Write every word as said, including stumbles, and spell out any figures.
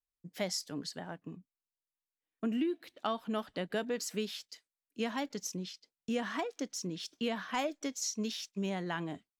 Festungswerken. Und lügt auch noch der Goebbels-Wicht, ihr haltet's nicht, ihr haltet's nicht, ihr haltet's nicht mehr lange.